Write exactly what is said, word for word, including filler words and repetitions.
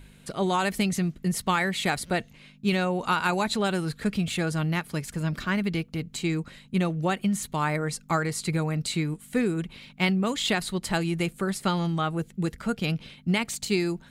A lot of things in, inspire chefs, but, you know, uh, I watch a lot of those cooking shows on Netflix because I'm kind of addicted to, you know, what inspires artists to go into food. And most chefs will tell you they first fell in love with, with cooking next to